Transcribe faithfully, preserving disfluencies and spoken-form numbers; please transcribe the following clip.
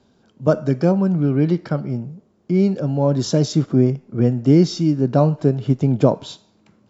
but the government will really come in in a more decisive way when they see the downturn hitting jobs